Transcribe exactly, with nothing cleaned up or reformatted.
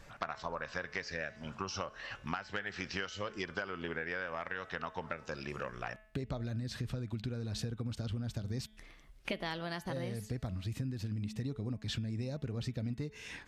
para favorecer que sea incluso más beneficioso irte a la librería de barrio que no comprarte el libro online. Pepa Blanes, jefa de Cultura de la SER, ¿cómo estás? Buenas tardes. ¿Qué tal? Buenas tardes. Eh, Pepa, nos dicen desde el Ministerio que bueno, que es una idea, pero básicamente